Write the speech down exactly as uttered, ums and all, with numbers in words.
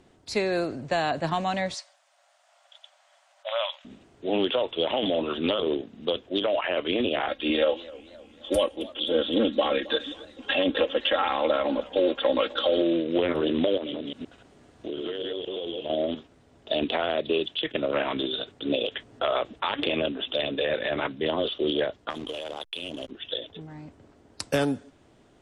to the, the homeowners? Uh, when we talk to the homeowners, no, but we don't have any idea of what would possess anybody to handcuff a child out on the porch on a cold, wintry morning with very little on and tie a dead chicken around his neck. Uh, I can't understand that, and I'll be honest with you, I'm glad I can understand it. Right. And